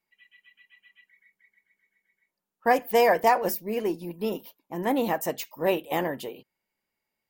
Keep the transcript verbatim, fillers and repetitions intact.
Right there, that was really unique, and then he had such great energy.